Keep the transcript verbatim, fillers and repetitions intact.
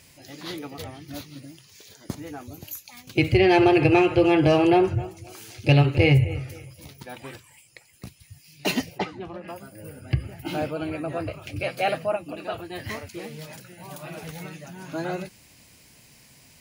Itri naman gemang tungan daun nam galam teh. Saya pun nggak mau deh. Kayak orang